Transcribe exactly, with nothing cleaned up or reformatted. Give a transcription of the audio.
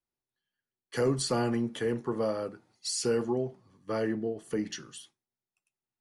Code signing can provide several valuable features.